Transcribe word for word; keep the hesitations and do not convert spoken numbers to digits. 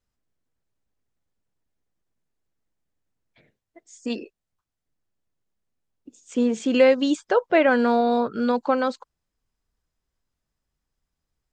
Sí, sí, sí lo he visto, pero no, no conozco